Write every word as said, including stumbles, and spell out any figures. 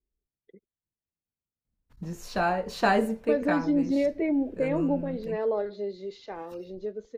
De chá, chás Mas hoje em impecáveis. dia tem, mu- Eu tem não algumas, né, tenho. lojas de chá. Hoje em dia você